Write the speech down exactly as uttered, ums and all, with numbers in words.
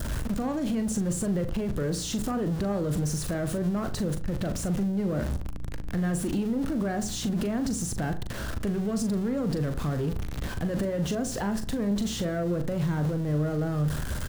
With all the hints in the Sunday papers, she thought it dull of Missus Fairford not to have picked up something newer. And as the evening progressed, she began to suspect that it wasn't a real dinner party, and that they had just asked her in to share what they had when they were alone.